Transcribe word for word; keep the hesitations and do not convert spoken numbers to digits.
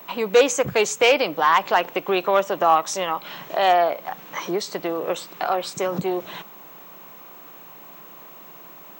He basically stayed in black, like the Greek Orthodox, you know, uh, used to do or, or still do.